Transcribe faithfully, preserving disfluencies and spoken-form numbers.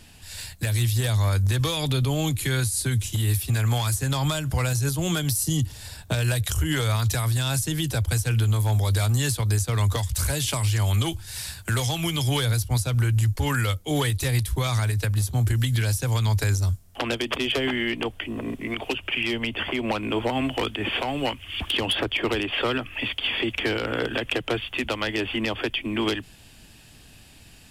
La rivière déborde donc, ce qui est finalement assez normal pour la saison, même si la crue intervient assez vite après celle de novembre dernier sur des sols encore très chargés en eau. Laurent Munro est responsable du pôle eau et territoire à l'établissement public de la Sèvre nantaise. On avait déjà eu donc une, une grosse pluviométrie au mois de novembre, décembre, qui ont saturé les sols, et ce qui fait que la capacité d'emmagasiner en fait une nouvelle